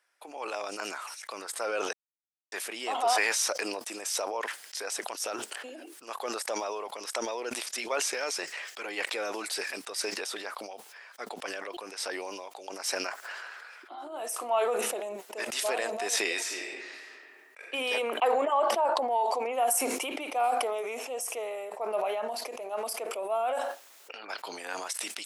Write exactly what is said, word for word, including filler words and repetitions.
Como la banana, cuando está verde. Se fríe, Ajá. entonces es, no tiene sabor, se hace con sal. Sí. No es cuando está maduro. Cuando está maduro es igual se hace, pero ya queda dulce. Entonces ya eso ya es como acompañarlo con desayuno o con una cena. Ah, es como algo diferente. Es diferente, vale, sí, sí. ¿Y ya. alguna otra como comida así típica que me dices que cuando vayamos que tengamos que probar? La comida más típica